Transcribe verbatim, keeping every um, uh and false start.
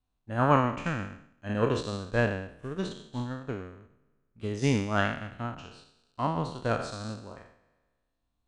Now when I turn, I noticed on the bed, furthest corner of the room, Gesine lying unconscious, almost without sign of life.